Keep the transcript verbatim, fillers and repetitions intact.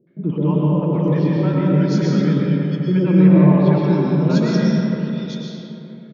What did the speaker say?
Tothom ha participat intensivament fent arribar les seves voluntats.